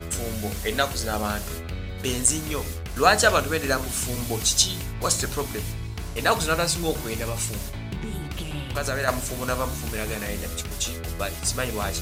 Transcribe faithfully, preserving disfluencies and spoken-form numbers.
fumbo ennaku zino abantu benzi nnyo. Lwaki abantu bendera mu fumbo? Kiki? What's the problem? Ennaku zino atasinga okwenda bafumbo. Mukazi abeera mufumbo nava mufumbiragana naye kikuki bali simanyi lwaki.